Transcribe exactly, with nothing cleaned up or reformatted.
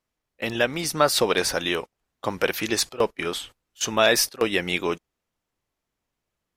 En la misma sobresalió, con perfiles propios, su maestro y amigo.